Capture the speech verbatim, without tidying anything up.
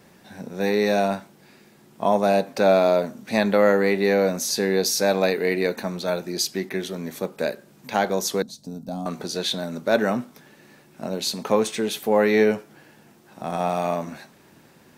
They, uh, all that uh, Pandora radio and Sirius satellite radio comes out of these speakers when you flip that toggle switch to the down position in the bedroom. Uh, there's some coasters for you. Um,